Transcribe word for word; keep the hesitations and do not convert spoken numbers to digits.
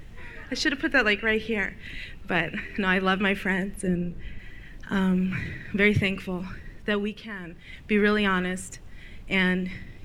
I should have put that like right here. But no, I love my friends, and um, I'm very thankful that we can be really honest and